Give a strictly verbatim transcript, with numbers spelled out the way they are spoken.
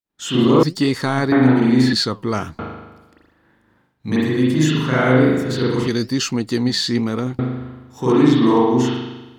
Σου δόθηκε η χάρη να μιλήσεις απλά. Με τη δική σου χάρη θα σε αποχαιρετήσουμε κι εμείς σήμερα, χωρίς λόγους,